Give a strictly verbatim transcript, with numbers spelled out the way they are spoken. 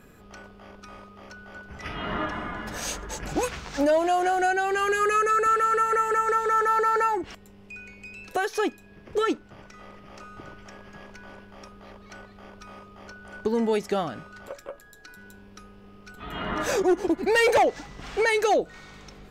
No, no, no, no, no, no, no, no, no, no, no, no, no, no, no, no, no, no, no. Стой, стой. Balloon Boy's gone. Mangle! Mangle!